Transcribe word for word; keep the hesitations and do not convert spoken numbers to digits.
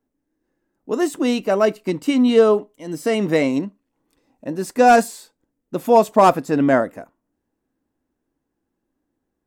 Well, this week I'd like to continue in the same vein and discuss the false prophets in America.